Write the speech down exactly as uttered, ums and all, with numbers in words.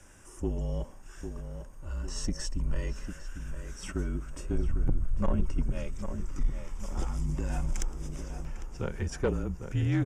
for for uh, sixty meg through to ninety meg, and um, so it's got a beautiful